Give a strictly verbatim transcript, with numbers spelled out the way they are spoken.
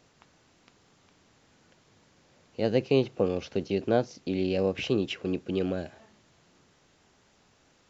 Я так и не понял, что девятнадцать, или я вообще ничего не понимаю.